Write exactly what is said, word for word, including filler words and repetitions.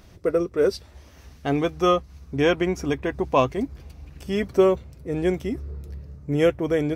pedal pressed, and with the gear being selected to parking, keep the engine key near to the engine